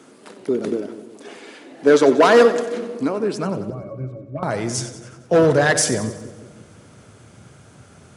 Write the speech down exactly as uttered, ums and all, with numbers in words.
对了对了 There's a wild, no, there's not a wild, there's a wise old axiom